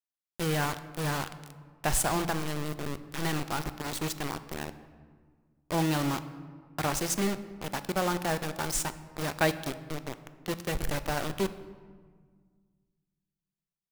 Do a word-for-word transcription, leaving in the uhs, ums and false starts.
Ja, ja tässä on tämmöinen niin kuin hänen mukaan systemaattinen ongelma rasismin ja väkivallan käytön kanssa, ja kaikki niin tutkijat, joita on tuttu